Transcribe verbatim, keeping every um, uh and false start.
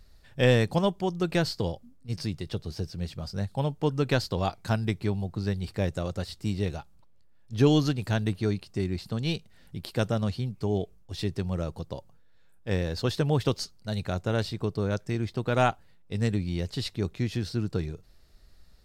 えー、このポッドキャストについてちょっと説明しますね。このポッドキャストは還暦を目前に控えた私 ティージェー が上手に還暦を生きている人に生き方のヒントを教えてもらうこと、えー、そしてもう一つ、何か新しいことをやっている人からエネルギーや知識を吸収するという